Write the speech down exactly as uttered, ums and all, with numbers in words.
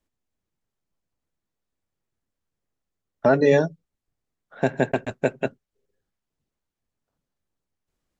Hadi ya.